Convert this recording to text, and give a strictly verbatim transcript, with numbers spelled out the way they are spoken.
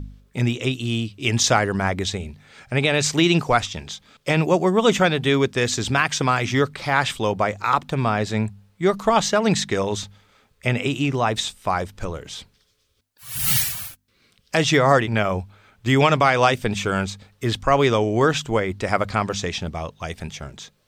in the A E Insider magazine. And again, it's leading questions. And what we're really trying to do with this is maximize your cash flow by optimizing your cross-selling skills and A E Life's five pillars. As you already know, do you want to buy life insurance is probably the worst way to have a conversation about life insurance.